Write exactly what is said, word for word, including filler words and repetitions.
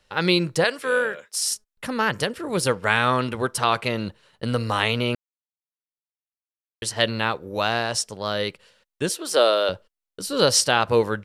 I mean, Denver, yeah. come on, Denver was around. We're talking in the mining, heading out west. Like this was a this was a stopover